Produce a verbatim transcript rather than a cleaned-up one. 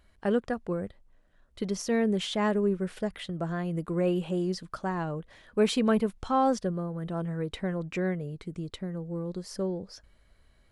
I looked upward, to discern the shadowy reflection behind the grey haze of cloud, where she might have paused a moment on her eternal journey to the eternal world of souls.